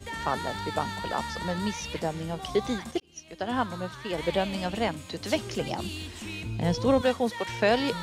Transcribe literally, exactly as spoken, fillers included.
fallet vid bankkollaps om en missbedömning av kreditrisk, utan det handlar om en felbedömning av ränteutvecklingen. En stor obligationsportfölj